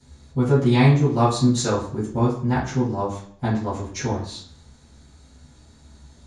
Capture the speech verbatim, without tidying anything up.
whether the angel loves himself with both natural love and love of choice.